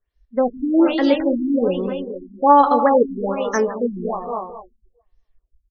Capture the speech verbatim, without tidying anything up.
There came a little wailing, far away and clear.